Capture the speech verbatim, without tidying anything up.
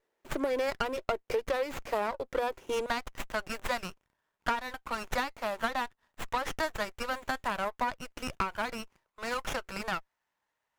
म्हयने आनी अठ्ठेचाळीस खेळां उपरांत ही मॅच स्थगीत जाली कारण खंयच्याय खेळगड्याक स्पश्ट जैतिवंत थारावपा इतली आघाडी मेळूंक शकली ना.